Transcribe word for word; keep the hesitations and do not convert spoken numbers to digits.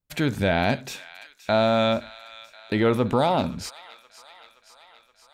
After that, uh, they go to the bronze.